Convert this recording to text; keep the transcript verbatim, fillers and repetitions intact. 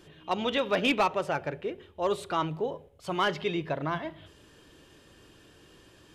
अब मुझे वहीं वापस आकर के और उस काम को समाज के लिए करना है।